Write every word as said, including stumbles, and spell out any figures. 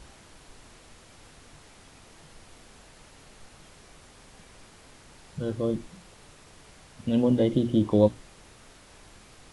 Rồi rồi, cái môn đấy thì thì cố